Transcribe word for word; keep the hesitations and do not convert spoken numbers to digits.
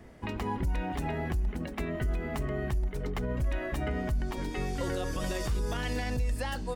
Ukapanga chibana ni zako